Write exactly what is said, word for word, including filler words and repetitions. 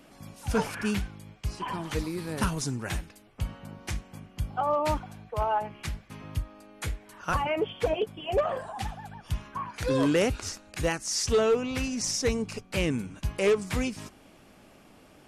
Fifty. She can't believe it. Thousand rand. Oh gosh. I, I am shaking. Let that slowly sink in. Every